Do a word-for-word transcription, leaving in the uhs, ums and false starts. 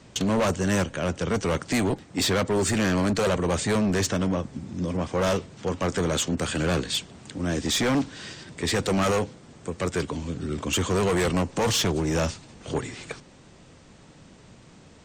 no va a tener carácter retroactivo y se va a producir en el momento de la aprobación de esta nueva norma foral por parte de las Juntas Generales. Una decisión que se ha tomado por parte del Consejo de Gobierno por seguridad jurídica.